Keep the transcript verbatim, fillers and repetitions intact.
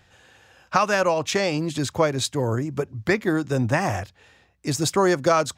How that all changed is quite a story, but bigger than that is the story of God's